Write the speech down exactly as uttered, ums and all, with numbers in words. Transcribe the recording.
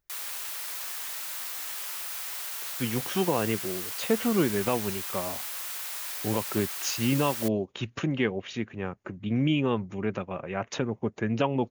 그 육수가 아니고 채소를 내다 보니까 뭔가 그 진하고 깊은 게 없이 그냥 그 밍밍한 물에다가 야채 넣고 된장 넣고